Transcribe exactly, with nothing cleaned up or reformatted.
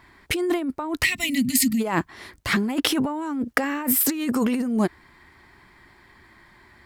फिन रेम्पआव थाबायनो गोसो गैया। थांनाय खेबाव आं गाज्रियै गोग्लैदोंमोन।